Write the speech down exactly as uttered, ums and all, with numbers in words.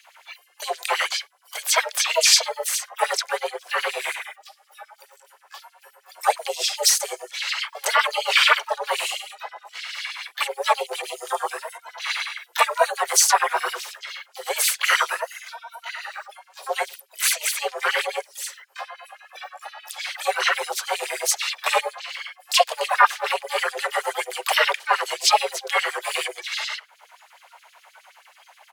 In fact, the Temptations Earth, Wind and Fire, Whitney Houston, Donny Hathaway, and many, many more. And we're going to start off this hour with CeCe Winans, the Ohio Players, and kicking it off right now, none other than the Godfather James Brown and